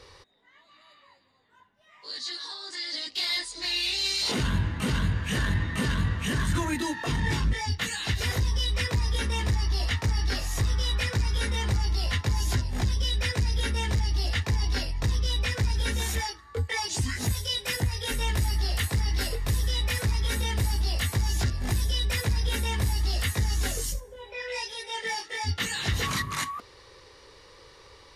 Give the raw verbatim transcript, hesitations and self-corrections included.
Would you hold it against me? Scooby-Doo.